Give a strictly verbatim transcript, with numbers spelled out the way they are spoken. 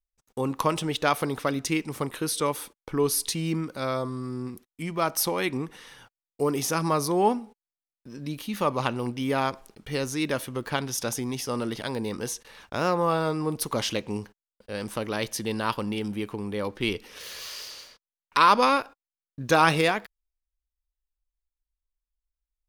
und konnte mich da von den Qualitäten von Christoph plus Team ähm, überzeugen. Und ich sag mal so, die Kieferbehandlung, die ja per se dafür bekannt ist, dass sie nicht sonderlich angenehm ist, aber nur ein Zuckerschlecken äh, im Vergleich zu den Nach- und Nebenwirkungen der O P. Aber daher